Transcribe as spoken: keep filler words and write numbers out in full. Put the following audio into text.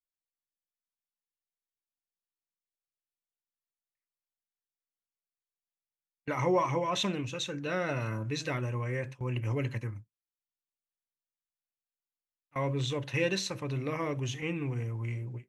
لا، هو هو اصلا المسلسل ده بيزد على روايات، هو اللي هو اللي كاتبها. اه بالظبط، هي لسه فاضل لها جزئين و... و... و...